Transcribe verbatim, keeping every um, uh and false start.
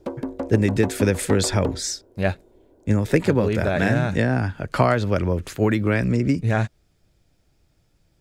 than they did for their first house. Yeah. You know, think I about that, that, man. Yeah. yeah. A car is what, about forty grand maybe? Yeah.